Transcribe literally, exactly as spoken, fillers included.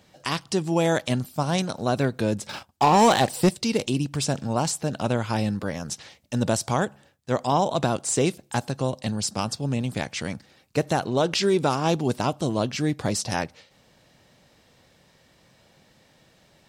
activewear, and fine leather goods, all at fifty to eighty percent less than other high-end brands. And the best part? They're all about safe, ethical, and responsible manufacturing. Get that luxury vibe without the luxury price tag.